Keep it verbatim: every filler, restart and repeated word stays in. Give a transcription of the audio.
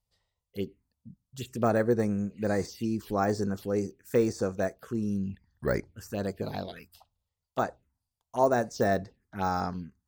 it just about everything that I see flies in the fla- face of that clean right. aesthetic that I like. But all that said, um,